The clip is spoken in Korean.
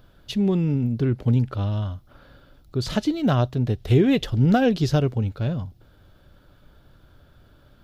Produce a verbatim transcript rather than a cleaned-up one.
신문들 보니까 그 사진이 나왔던데 대회 전날 기사를 보니까요.